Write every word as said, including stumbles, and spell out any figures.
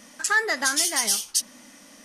パンダダメだよ。